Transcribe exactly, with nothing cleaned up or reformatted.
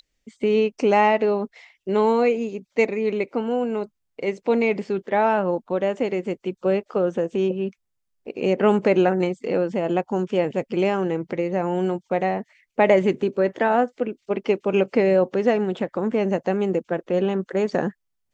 Sí, claro, no, y terrible como uno exponer su trabajo por hacer ese tipo de cosas y eh, romper la, honest- o sea, la confianza que le da una empresa a uno para, para ese tipo de trabajos, por- porque por lo que veo, pues hay mucha confianza también de parte de la empresa.